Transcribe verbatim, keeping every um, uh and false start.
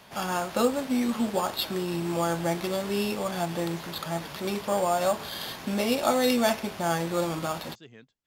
Uh, those of you who watch me more regularly or have been subscribed to me for a while may already recognize what I'm about to say.